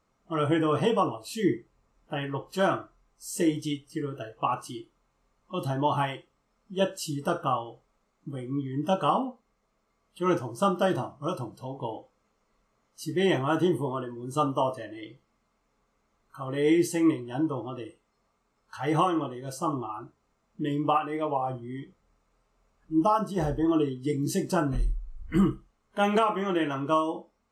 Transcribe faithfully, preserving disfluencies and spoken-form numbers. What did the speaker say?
我哋去到希伯來書第六章四節至到第八節，個題目係一次得救，永遠得救。請我哋同心低頭，我哋同禱告。慈悲仁愛嘅天父，我哋滿心多謝你，求你聖靈引導我哋，啟開我哋嘅心眼，明白你嘅話語，唔單止係俾我哋認識真理，更加俾我哋能夠